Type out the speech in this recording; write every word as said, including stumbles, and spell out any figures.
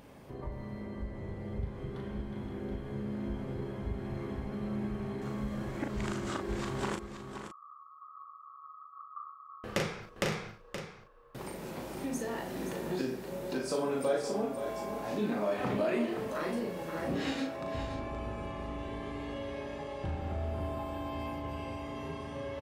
Who's that? Who's that? Did, did someone invite someone? I didn't invite anybody. I didn't invite.